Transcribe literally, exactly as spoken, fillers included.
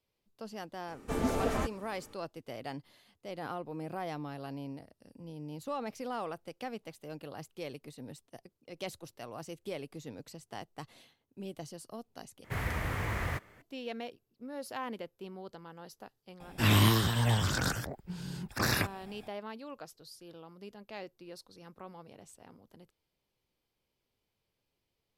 Tosiaan tämä Tim Rice tuotti teidän, teidän albumin Rajamailla, niin, niin, niin suomeksi laulatte. Kävittekö te jonkinlaista kielikysymystä, keskustelua siitä kielikysymyksestä, että mitäs jos ottaisikin? Ja me myös äänitettiin muutama noista englannista. Niitä ei vaan julkaistu silloin, mutta niitä on käytetty joskus ihan promomielessä ja muuten.